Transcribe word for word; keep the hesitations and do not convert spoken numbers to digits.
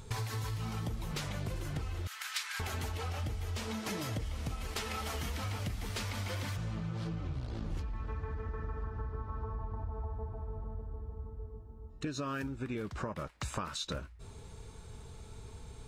Design video product faster.